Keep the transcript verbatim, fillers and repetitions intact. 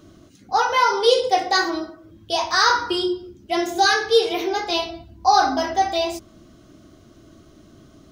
और मैं उम्मीद करता हूँ कि आप भी रमज़ान की रहमतें और बरकतें